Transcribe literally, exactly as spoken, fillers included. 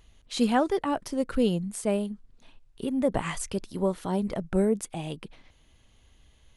She held it out to the queen, saying, "In the basket you will find a bird's egg.